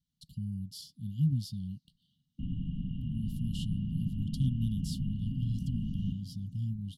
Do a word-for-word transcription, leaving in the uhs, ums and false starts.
cards, and I was like refreshing every ten minutes for like all three days. Like I was